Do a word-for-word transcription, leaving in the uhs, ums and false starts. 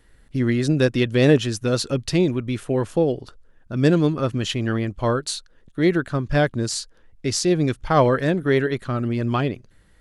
He reasoned that the advantages thus obtained would be fourfold: a minimum of machinery and parts, greater compactness, a saving of power, and greater economy in mining.